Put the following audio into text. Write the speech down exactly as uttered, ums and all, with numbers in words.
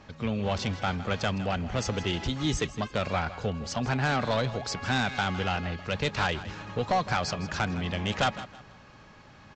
กรุงวอชิงตันประจำวันพฤหัสบดีที่ยี่สิบมกราคมสองพันห้าร้อยหกสิบห้าตามเวลาในประเทศไทยหัวข้อข่าวสำคัญมีดังนี้ครับ